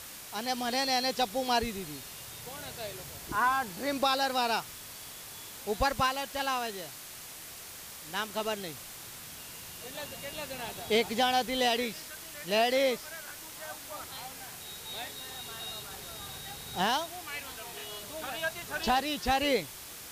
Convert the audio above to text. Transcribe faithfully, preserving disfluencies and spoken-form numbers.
અને મને ને એને ચપ્પુ મારી દીધી. કોણ હતા એ લોકો? આ ડ્રીમ પાર્લર વાળા ઉપર પાર્લર ચલાવે છે, નામ ખબર નહીં. કેટલા જણા હતા? એક જણ હતી લેડીઝ. લેડીઝ હા, છરી છરી